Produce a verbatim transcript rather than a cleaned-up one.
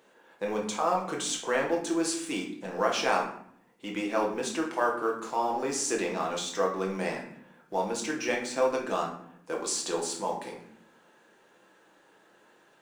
And when Tom could scramble to his feet and rush out, he beheld Mister Parker calmly sitting on a struggling man, while Mister Jenks held a gun that was still smoking.